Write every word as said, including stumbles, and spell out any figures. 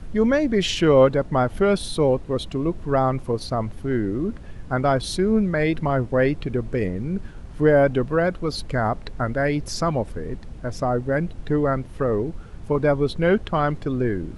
You may be sure that my first thought was to look round for some food, and I soon made my way to the bin, where the bread was kept, and ate some of it as I went to and fro, for there was no time to lose.